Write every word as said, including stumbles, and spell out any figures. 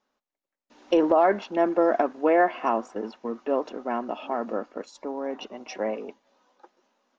A large number of warehouses were built around the harbour for storage and trade.